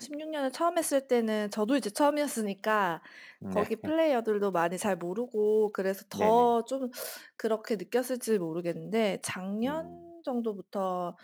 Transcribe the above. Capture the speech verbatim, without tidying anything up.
십육 년을 처음 했을 때는 저도 이제 처음이었으니까 네. 거기 플레이어들도 많이 잘 모르고 그래서 네네. 더 좀 그렇게 느꼈을지 모르겠는데 작년 음. 정도부터